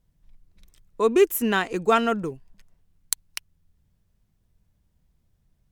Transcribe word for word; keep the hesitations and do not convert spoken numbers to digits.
Obi tsena egua no do.